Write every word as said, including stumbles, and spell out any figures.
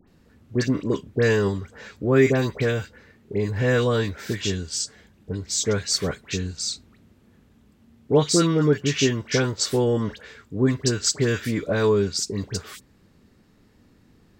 Didn't look down, weighed anchor in hairline fissures and stress fractures. Blossom the magician transformed winter's curfew hours into